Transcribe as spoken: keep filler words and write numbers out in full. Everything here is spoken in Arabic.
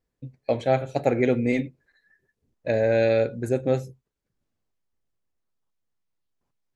او مش عارف الخطر جاله منين. آه بالذات مثلا.